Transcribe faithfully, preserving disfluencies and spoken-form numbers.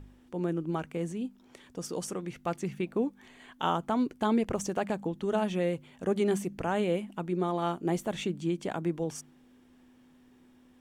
spomenúť Markézy. To sú ostrovy v Pacifiku. A tam, tam je proste taká kultúra, že rodina si praje, aby mala najstaršie dieťa, aby bol